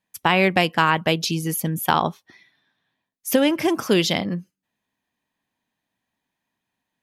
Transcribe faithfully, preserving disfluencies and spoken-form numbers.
inspired by God, by Jesus himself. So in conclusion,